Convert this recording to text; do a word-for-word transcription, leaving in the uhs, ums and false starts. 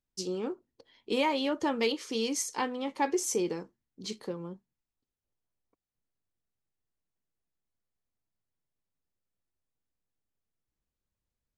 E aí eu também fiz a minha cabeceira de cama.